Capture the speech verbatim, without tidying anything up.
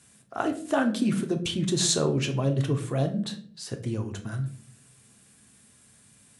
"I thank you for the pewter soldier, my little friend," said the old man.